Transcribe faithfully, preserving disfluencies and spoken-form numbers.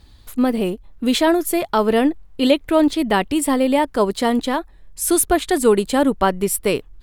मध्ये विषाणूचे आवरण इलेक्ट्रॉनची दाटी झालेल्या कवचांच्या सुस्पष्ट जोडीच्या रूपात दिसते.